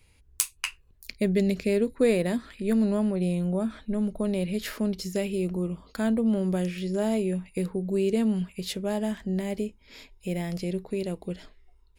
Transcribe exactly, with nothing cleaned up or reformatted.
Ebinika erikwera y'omunwa muraingwa n'omukono eriho ekifundikizo ahaiguru kandi omu mbaju zaayo ehugwiremu ekibara nari erangi erikwiragura.